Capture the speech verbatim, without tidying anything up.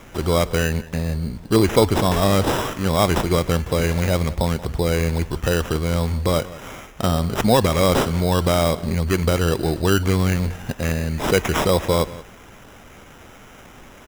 to go out there and, and really focus on us. You know, obviously go out there and play, and we have an opponent to play, and we prepare for them. But um, it's more about us and more about, you know, getting better at what we're doing and set yourself up